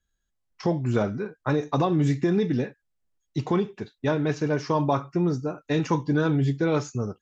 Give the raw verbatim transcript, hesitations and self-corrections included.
Çok güzeldi. Hani adam müziklerini bile ikoniktir. Yani mesela şu an baktığımızda en çok dinlenen müzikler arasındadır.